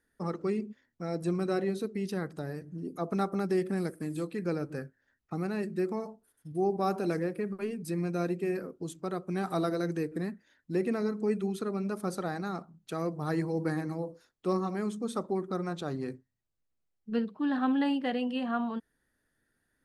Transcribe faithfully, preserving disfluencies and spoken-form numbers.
हर कोई अ, जिम्मेदारियों से पीछे हटता है, अपना अपना देखने लगते हैं, जो कि गलत है। हमें ना देखो, वो बात अलग है कि भाई जिम्मेदारी के उस पर अपने अलग अलग देख रहे हैं, लेकिन अगर कोई दूसरा बंदा फंस रहा है ना, चाहे भाई हो बहन हो, तो हमें उसको सपोर्ट करना चाहिए। बिल्कुल हम नहीं करेंगे, हम